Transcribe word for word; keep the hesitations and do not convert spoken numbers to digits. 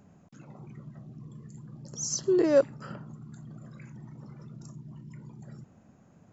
слеп